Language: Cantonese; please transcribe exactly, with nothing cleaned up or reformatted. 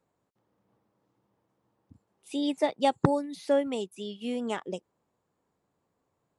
資質一般，雖未至於壓力